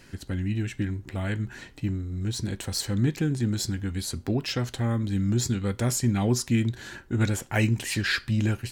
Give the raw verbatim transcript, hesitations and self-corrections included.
jetzt bei den Videospielen bleiben, die müssen etwas vermitteln, sie müssen eine gewisse Botschaft haben, sie müssen über das hinausgehen, über das eigentliche spielerisch